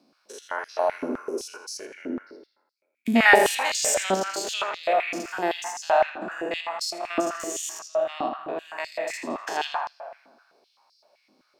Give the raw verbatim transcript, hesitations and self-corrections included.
Yeah, choice skills should be encouraged to really want to know this a lot of Facebook.